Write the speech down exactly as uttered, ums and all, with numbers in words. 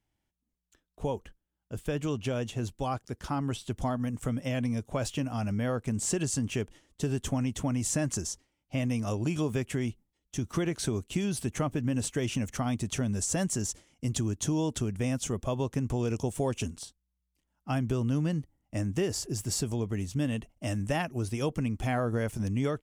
Quote, a federal judge has blocked the Commerce Department from adding a question on American citizenship to the twenty twenty census, handing a legal victory to critics who accuse the Trump administration of trying to turn the census into a tool to advance Republican political fortunes. I'm Bill Newman, and this is the Civil Liberties Minute, and that was the opening paragraph in the New York